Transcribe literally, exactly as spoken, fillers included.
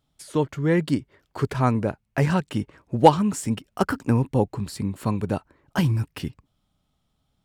ꯁꯣꯐꯠꯋꯦꯌꯔꯒꯤ ꯈꯨꯠꯊꯥꯡꯗ ꯑꯩꯍꯥꯛꯀꯤ ꯋꯥꯍꯪꯁꯤꯡꯒꯤ ꯑꯀꯛꯅꯕ ꯄꯥꯎꯈꯨꯝꯁꯤꯡ ꯐꯪꯕꯗ ꯑꯩ ꯉꯛꯈꯤ ꯫